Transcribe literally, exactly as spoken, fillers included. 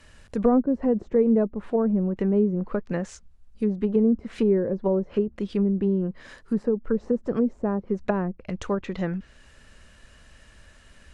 The Bronco's head straightened out before him with amazing quickness. He was beginning to fear as well as hate the human being who so persistently sat his back and tortured him.